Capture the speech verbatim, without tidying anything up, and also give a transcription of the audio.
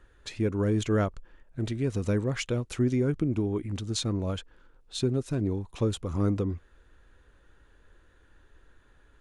He had raised her up, and together they rushed out through the open door into the sunlight, Sir Nathaniel close behind them.